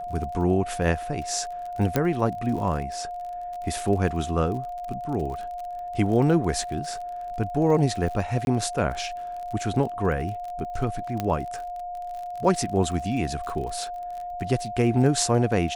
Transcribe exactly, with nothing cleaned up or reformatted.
with a broad, fair face and very light blue eyes. His forehead was low, but broad. He wore no whiskers, but bore on his lip a heavy moustache, which was not grey, but perfectly white. White it was with years, of course, but yet it gave no sign of age